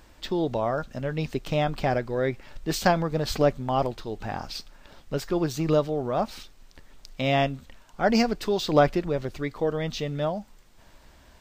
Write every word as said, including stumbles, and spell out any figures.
toolbar, and underneath the cam category, this time we're going to select model toolpaths. Let's go with Z-level rough, and I already have a tool selected. We have a three quarter inch end mill.